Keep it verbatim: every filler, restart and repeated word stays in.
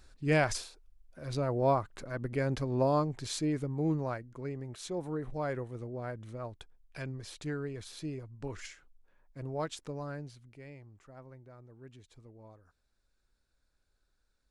Yes, as I walked, I began to long to see the moonlight gleaming silvery white over the wide veldt and mysterious sea of bush, and watch the lines of game traveling down the ridges to the water.